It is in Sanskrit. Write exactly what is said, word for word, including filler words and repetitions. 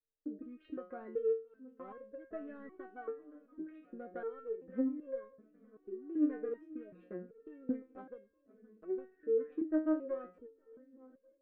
ग्रीष्मकाले आर्द्रतया सह उष्णतावर्धनेन दिल्लीनगरस्य शैत्येन अहम् अवशोषितः निवासि।